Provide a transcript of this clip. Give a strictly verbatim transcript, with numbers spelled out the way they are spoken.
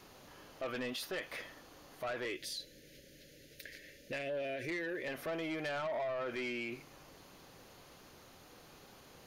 of an inch thick, five eighths. Now uh, here in front of you now are the